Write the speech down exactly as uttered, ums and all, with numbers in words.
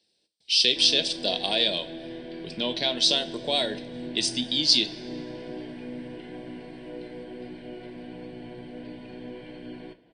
Shapeshift dot i o. With no account or sign up required, it's the easiest.